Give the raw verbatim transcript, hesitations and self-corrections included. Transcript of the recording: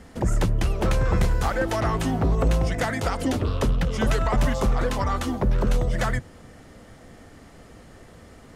Allez for down too. She carry tattoo. She's a bad bitch. Allez for down too. She carry